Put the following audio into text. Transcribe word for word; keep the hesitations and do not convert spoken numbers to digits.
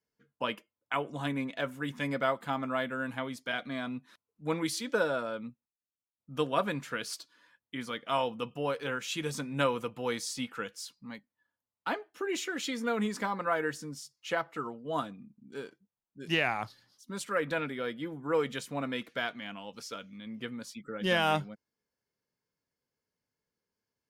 like outlining everything about Kamen Rider and how he's Batman. When we see the the love interest, he's like, oh, the boy, or she doesn't know the boy's secrets. I'm like, I'm pretty sure she's known he's Kamen Rider since chapter one. Uh, yeah. It's Mister Identity. Like, you really just want to make Batman all of a sudden and give him a secret identity. Yeah. When-